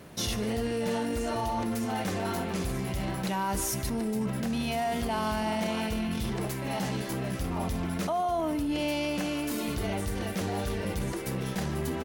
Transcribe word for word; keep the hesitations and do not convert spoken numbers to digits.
Das tut mir leid. Oh je.